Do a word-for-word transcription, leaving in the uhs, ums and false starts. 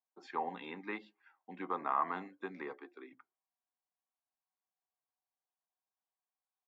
Version ähnlich und übernahmen den Lehrbetrieb.